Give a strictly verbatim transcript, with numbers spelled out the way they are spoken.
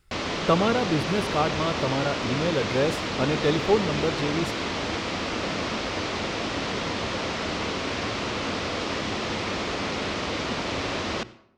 તમારા બિઝનેસ કાર્ડમાં તમારા ઈમેલ એડ્રેસ અને ટેલિફોન નંબર જેવી